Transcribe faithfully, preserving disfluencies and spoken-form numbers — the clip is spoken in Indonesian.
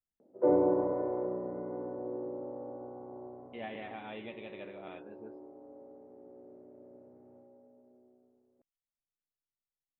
Iya iya, heeh, ingat ingat ingat, heeh, terus terus?